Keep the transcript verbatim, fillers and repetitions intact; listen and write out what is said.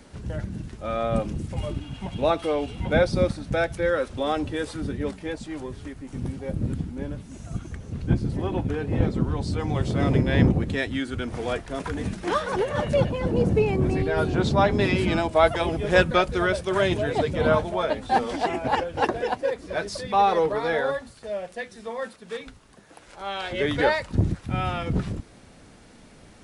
Okay. Um, Blanco Besos is back there. That's Blonde Kisses, and he'll kiss you. We'll see if he can do that in just a minute. This is Little Bit. He has a real similar sounding name, but we can't use it in polite company. Oh, look at him. He's being mean. See, now, just like me, you know, if I go headbutt the rest of the Rangers, they get out of the way. So that's Spot over there. Orange, uh, Texas Orange to be. Uh, in fact, uh,